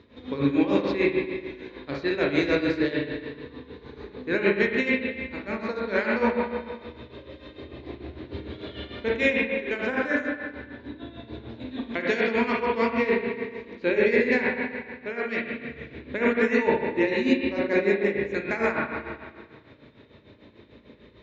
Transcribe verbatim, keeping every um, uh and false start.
Pues ni modo, así, así es la vida, dice él. Mira mi Pequi, acá nos está esperando. Pequi, ¿te cansaste? Ahí te voy a tomar una foto, Ángel. Se ve bien, ya. Espérame, espérame, te digo, de allí, para caliente, sentada.